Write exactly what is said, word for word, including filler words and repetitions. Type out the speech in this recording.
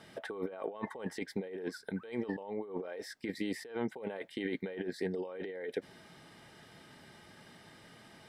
to about one point six metres, and being the long wheelbase gives you seven point eight cubic metres in the load area to